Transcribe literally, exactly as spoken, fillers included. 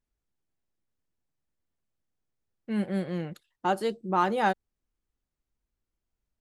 응, 응, 응. 아직 많이 알